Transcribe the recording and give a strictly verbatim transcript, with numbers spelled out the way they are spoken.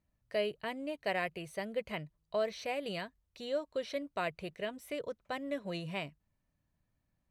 कई अन्य कराटे संगठन और शैलियाँ कीयोकुशिन पाठ्यक्रम से उत्पन्न हुई हैं।